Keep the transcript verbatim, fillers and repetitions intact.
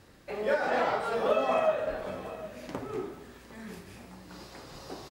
Yeah, absolutely.